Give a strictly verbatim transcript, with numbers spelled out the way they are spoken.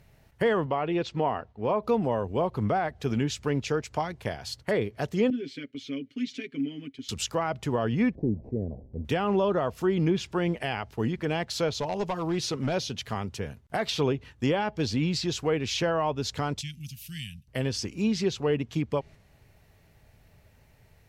Hey everybody, it's Mark. Welcome or welcome back to the New Spring Church Podcast. Hey, at the end of this episode, please take a moment to subscribe to our YouTube channel and download our free New Spring app where you can access all of our recent message content. Actually, the app is the easiest way to share all this content with a friend, and it's the easiest way to keep up